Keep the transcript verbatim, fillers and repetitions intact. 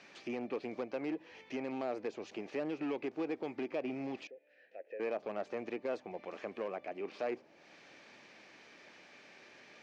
ciento cincuenta mil tienen más de esos quince años, lo que puede complicar y mucho acceder a zonas céntricas como por ejemplo la calle Urzáiz